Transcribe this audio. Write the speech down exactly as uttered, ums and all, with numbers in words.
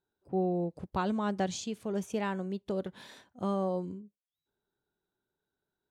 cu, cu palma, dar și folosirea anumitor uh,